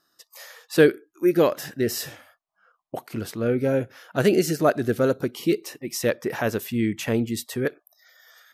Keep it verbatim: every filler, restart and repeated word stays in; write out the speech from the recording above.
So we got this Oculus logo. I think this is like the developer kit, except it has a few changes to it.